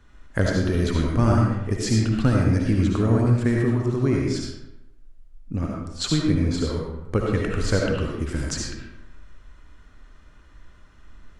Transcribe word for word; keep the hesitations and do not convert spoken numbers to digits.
As the days went by, it seemed plain that he was growing in favor with Louise. Not sweepingly so, but yet perceptibly, he fancied.